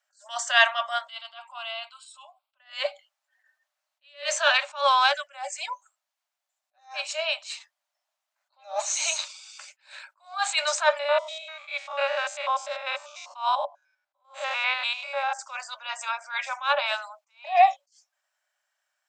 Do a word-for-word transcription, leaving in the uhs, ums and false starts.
Eles mostraram uma bandeira da Coreia do Sul pra ele. E ele, só, ele falou, é do Brasil? É. E, gente, como Nossa. assim? Como assim? Não sabia que se você vê futebol, você vê as cores do Brasil é verde e amarelo. Não tem? É.